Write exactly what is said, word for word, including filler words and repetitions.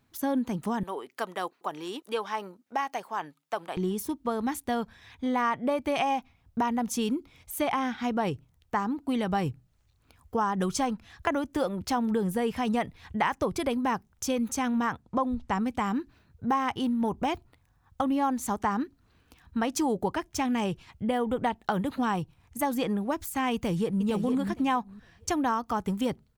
Sơn, thành phố Hà Nội cầm đầu quản lý, điều hành ba tài khoản tổng đại lý Supermaster là D T E ba năm chín, C A hai bảy, tám Q L bảy. Qua đấu tranh, các đối tượng trong đường dây khai nhận đã tổ chức đánh bạc trên trang mạng Bông tám mươi tám, ba in một bet, Onion sáu mươi tám. Máy chủ của các trang này đều được đặt ở nước ngoài, giao diện website thể hiện nhiều ngôn ngữ khác nhau, trong đó có tiếng Việt.